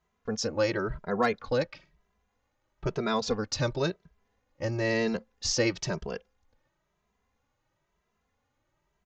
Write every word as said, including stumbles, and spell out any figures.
reference it later, I right-click, put the mouse over Template, and then Save Template.